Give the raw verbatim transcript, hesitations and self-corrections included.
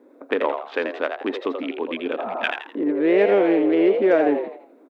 però senza questo tipo di gratuità. Il vero rimedio alle